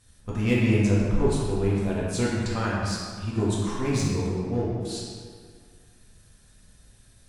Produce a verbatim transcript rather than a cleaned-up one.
But the Indians at the post believe that at certain times he goes crazy over the wolves.